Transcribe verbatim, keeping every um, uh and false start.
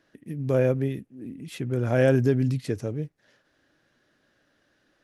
Baya bir şey böyle hayal edebildikçe tabii.